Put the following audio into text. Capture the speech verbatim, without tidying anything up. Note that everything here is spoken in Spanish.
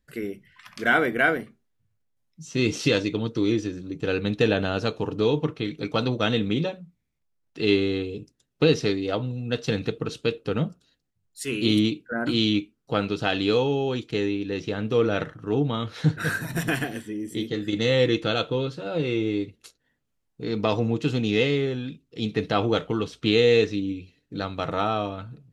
Que grave, grave. Sí, sí, así como tú dices, literalmente de la nada se acordó porque él, él cuando jugaba en el Milan, eh, pues se veía un excelente prospecto, ¿no? Sí, Y, claro. y cuando salió y que le decían dólar Roma Sí, y que sí. el dinero y toda la cosa, eh, eh, bajó mucho su nivel, e intentaba jugar con los pies y la embarraba.